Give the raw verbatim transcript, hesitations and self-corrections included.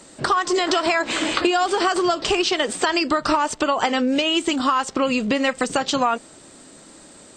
Continental Hair. He also has a location at Sunnybrook Hospital, an amazing hospital. You've been there for such a long time.